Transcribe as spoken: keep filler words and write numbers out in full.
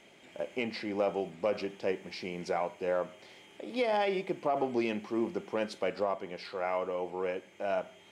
uh, entry-level budget-type machines out there. Yeah, you could probably improve the prints by dropping a shroud over it. Uh,